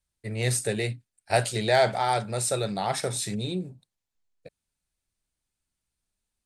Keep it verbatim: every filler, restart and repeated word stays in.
انيستا ليه؟ هات لي لاعب قعد مثلا عشر سنين.